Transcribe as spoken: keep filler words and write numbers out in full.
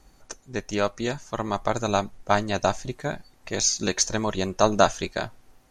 d'Etiòpia forma part de la Banya d'Àfrica, que és l'extrem oriental d'Àfrica.